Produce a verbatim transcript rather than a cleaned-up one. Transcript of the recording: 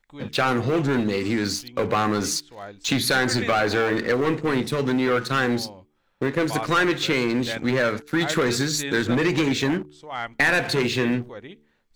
John Holdren made. He was Obama's chief science advisor, and at one point he told the New York Times, when it comes to climate change, we have three choices. There's mitigation, adaptation,